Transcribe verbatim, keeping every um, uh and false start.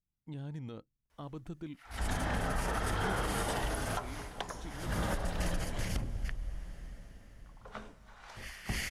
ഞാനിന്ന് അബദ്ധത്തിൽ